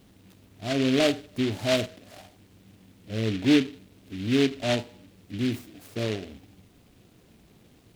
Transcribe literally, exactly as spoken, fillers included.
I would like to have a good view of this show.